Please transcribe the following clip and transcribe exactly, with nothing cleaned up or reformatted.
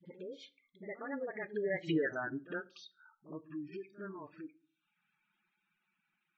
D'acord amb la Cartografia d'Hàbitats, el projecte no afecta